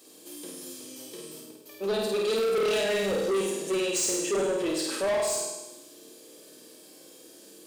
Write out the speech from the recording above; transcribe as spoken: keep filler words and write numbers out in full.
I'm going to begin the layering with the Saint George's Cross.